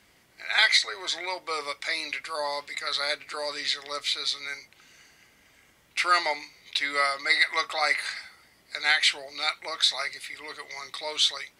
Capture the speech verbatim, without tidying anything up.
It actually was a little bit of a pain to draw because I had to draw these ellipses and then trim them to uh, make it look like an actual nut looks like if you look at one closely.